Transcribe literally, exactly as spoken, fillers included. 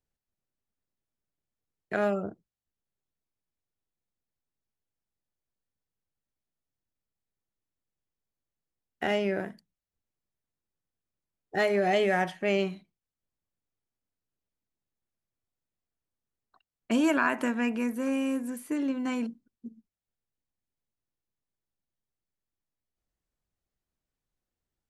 اه. ايوه ايوه ايوه عارفاه. هي العتبة جزاز والسلم نايل.